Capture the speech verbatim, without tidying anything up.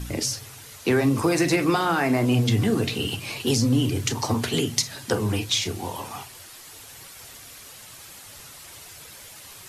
Your inquisitive mind and ingenuity is needed to complete the ritual.